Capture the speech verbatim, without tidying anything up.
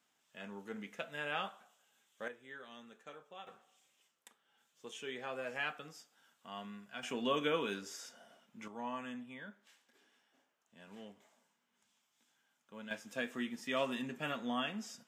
And we're going to be cutting that out right here on the cutter plotter. So let's show you how that happens. Um, actual logo is drawn in here, and we'll go in nice and tight for you. You can see all the independent lines